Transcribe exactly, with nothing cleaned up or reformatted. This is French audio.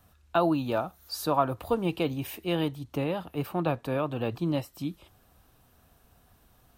Hawiyya sera le premier calife héréditaire et fondateur de la dynastie